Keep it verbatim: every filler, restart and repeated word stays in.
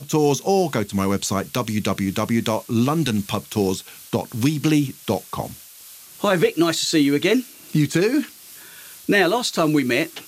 tours, or go to my website w w w dot london pub tours dot weebly dot com. Hi Vic, nice to see you again. You too. Now, last time we met,